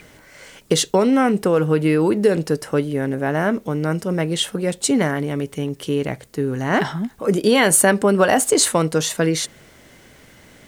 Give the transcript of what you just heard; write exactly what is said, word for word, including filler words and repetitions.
És onnantól, hogy ő úgy döntött, hogy jön velem, onnantól meg is fogja csinálni, amit én kérek tőle. Aha. Hogy ilyen szempontból ezt is fontos fel is.